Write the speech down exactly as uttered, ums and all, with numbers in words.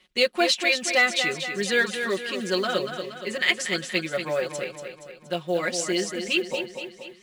The equestrian statue, reserved for kings alone, is an excellent figure of royalty. The horse is the people.